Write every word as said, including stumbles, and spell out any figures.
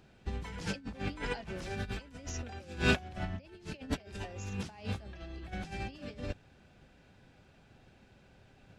in booking a room in this hotel, then you can tell us by commenting. We will